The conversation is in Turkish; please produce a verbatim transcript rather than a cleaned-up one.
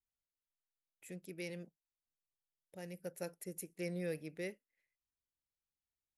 Çünkü benim panik atak tetikleniyor gibi.